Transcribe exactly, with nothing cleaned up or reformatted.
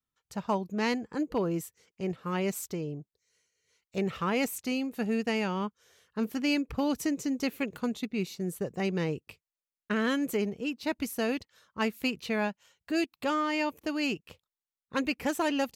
to hold men and boys in high esteem. In high esteem for who they are and for the important and different contributions that they make. And in each episode, I feature a good guy of the week. And because I loved